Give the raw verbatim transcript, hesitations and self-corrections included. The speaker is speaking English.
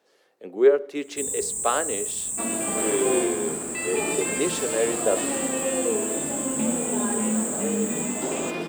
And we are teaching Spanish to the technician that